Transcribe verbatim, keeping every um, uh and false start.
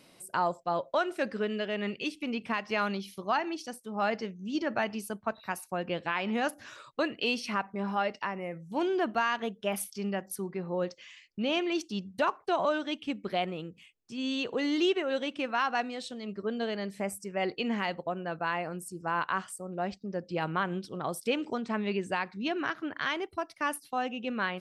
Aufbau und für Gründerinnen. Ich bin die Katja und ich freue mich, dass du heute wieder bei dieser Podcast-Folge reinhörst. Und ich habe mir heute eine wunderbare Gästin dazu geholt, nämlich die Doktor Ulrike Brenning. Die liebe Ulrike war bei mir schon im Gründerinnen-Festival in Heilbronn dabei und sie war, ach, so ein leuchtender Diamant. Und aus dem Grund haben wir gesagt, wir machen eine Podcast-Folge gemeinsam.